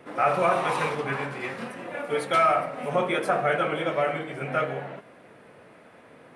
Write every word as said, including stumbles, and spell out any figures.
हाथों हाथ पेशेंट को दे देती है, तो इसका बहुत ही अच्छा फायदा मिलेगा बाड़मेर की जनता को।